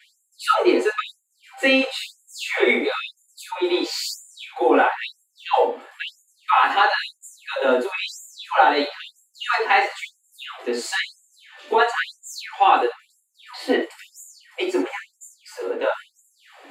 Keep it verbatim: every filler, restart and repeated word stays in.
重点是这一绝育啊，注意力吸过来以后，把他的这个的注意力吸过来了以后，就会开始去鸟的声音，观察讲话的是，哎怎么样蛇的